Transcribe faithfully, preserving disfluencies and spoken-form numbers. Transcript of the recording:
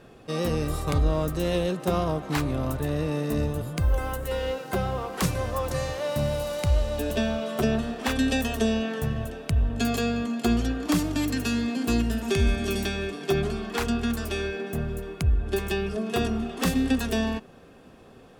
خدا دل تاب میاره.